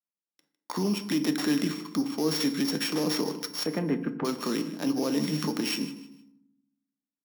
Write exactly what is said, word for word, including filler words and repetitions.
Grooms pleaded guilty to first-degree sexual assault, second-degree burglary, and violent improvisation.